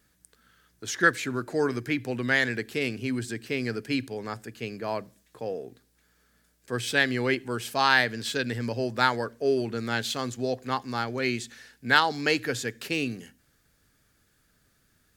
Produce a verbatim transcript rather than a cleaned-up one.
The scripture recorded the people demanded a king. He was the king of the people, not the king God called. First Samuel eight verse five, and said to him, behold, thou art old, and thy sons walk not in thy ways. Now make us a king